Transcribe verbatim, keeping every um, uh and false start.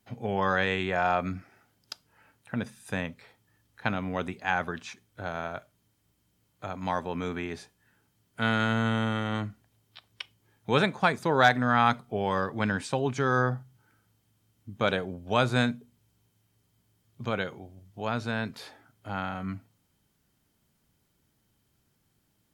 or a, um, I'm trying to think, kind of more the average uh, uh, Marvel movies. Uh, it wasn't quite Thor Ragnarok or Winter Soldier, but it wasn't, but it wasn't, um,